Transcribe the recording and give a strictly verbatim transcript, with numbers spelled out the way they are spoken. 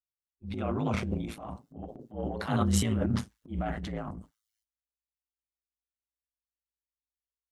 比较弱势的地方。我我我看到的新闻一般是这样的。